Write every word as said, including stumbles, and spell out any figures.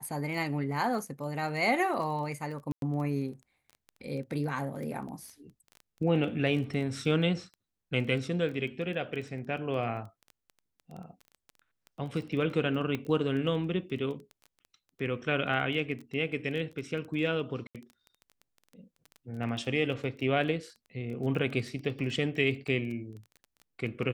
¿Saldrá en algún lado? ¿Se podrá ver o es algo como muy eh, privado, digamos? Bueno, la intención es, la intención del director era presentarlo a, a, a un festival que ahora no recuerdo el nombre, pero, pero claro, había que, tenía que tener especial cuidado porque en la mayoría de los festivales eh, un requisito excluyente es que el, que el